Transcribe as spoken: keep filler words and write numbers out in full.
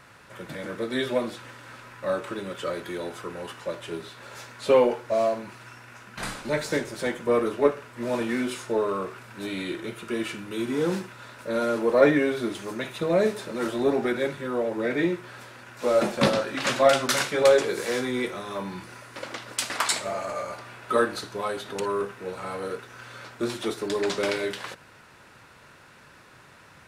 container, but these ones are pretty much ideal for most clutches. So um, next thing to think about is what you want to use for the incubation medium. And what I use is vermiculite, and there's a little bit in here already, but uh, you can buy vermiculite at any um, uh, garden supply store will have it. This is just a little bag.